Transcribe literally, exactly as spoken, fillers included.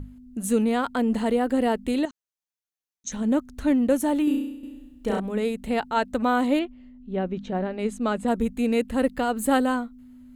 जुन्या अंधाऱ्या घरातील अचानक थंड झाली, त्यामुळे इथे आत्मा आहे या विचारानेच माझा भीतीने थरकाप झाला.